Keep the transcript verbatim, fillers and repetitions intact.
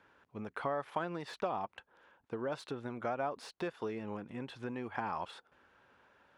When the car finally stopped, the rest of them got out stiffly and went into the new house.